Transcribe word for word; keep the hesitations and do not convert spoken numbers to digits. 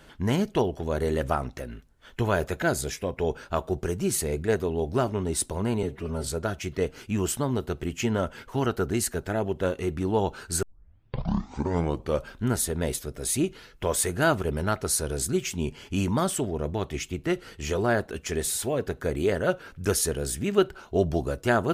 не е толкова релевантен. Това е така, защото ако преди се е гледало главно на изпълнението на задачите и основната причина хората да искат работа е било за храната на семействата си, то сега времената са различни и масово работещите желаят чрез своята кариера да се развиват, обогатяват